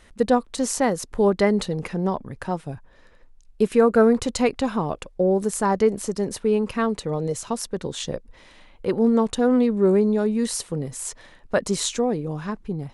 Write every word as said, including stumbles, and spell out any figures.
The doctor says poor Denton cannot recover. If you're going to take to heart all the sad incidents we encounter on this hospital ship, it will not only ruin your usefulness, but destroy your happiness.